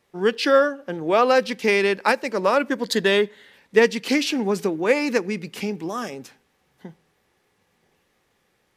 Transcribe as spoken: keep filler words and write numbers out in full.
richer and well-educated. I think a lot of people today, the education was the way that we became blind.